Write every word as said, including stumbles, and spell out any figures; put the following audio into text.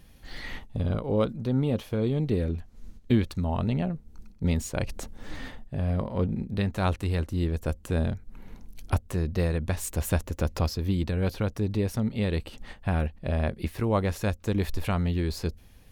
Och det medför ju en del utmaningar, minst sagt. Och det är inte alltid helt givet att, att det är det bästa sättet att ta sig vidare. Och jag tror att det är det som Erik här ifrågasätter, lyfter fram i ljuset.